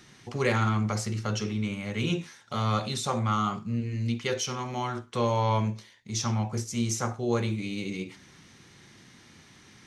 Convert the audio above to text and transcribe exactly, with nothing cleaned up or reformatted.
Oppure a base di fagioli neri. Uhm, insomma, mhmm, mi piacciono molto, diciamo, questi sapori